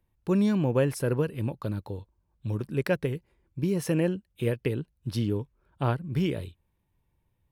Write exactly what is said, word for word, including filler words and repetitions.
ᱯᱩᱱᱭᱟ ᱢᱳᱵᱟᱭᱤᱞ ᱥᱟᱨᱵᱷᱟᱨ ᱮᱢᱚᱜ ᱠᱟᱱᱟ ᱠᱚ, ᱢᱩᱲᱩᱫ ᱞᱮᱠᱟᱛᱮ ᱵᱤᱹᱮᱥᱹᱮᱱᱹᱮᱞ, ᱮᱭᱟᱨᱴᱮᱞ, ᱡᱤᱭᱳ ᱟᱨ ᱵᱷᱤᱟᱭ ᱾